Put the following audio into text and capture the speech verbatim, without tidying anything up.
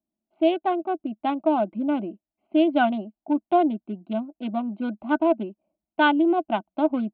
ସେ ତାଙ୍କ ପିତାଙ୍କ ଅଧୀନରେ ସେ ଜଣେ କୂଟନୀତିଜ୍ଞ ଏବଂ ଯୋଦ୍ଧା ଭାବେ ତାଲିମ ପ୍ରାପ୍ତ ହୋଇଥିଲେ।